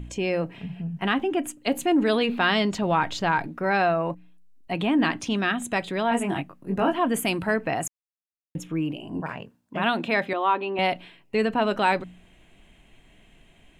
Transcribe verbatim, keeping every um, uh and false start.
too. Mm-hmm. And I think it's it's been really fun to watch that grow. Again, that team aspect, realizing like we both have the same purpose. It's reading. Right. I don't care if you're logging it through the public library